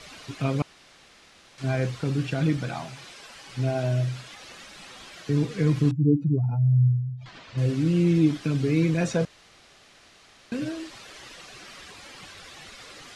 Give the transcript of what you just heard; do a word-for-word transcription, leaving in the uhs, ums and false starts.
Eu tava na época do Charlie Brown. Na, eu, eu fui por outro lado. Aí também nessa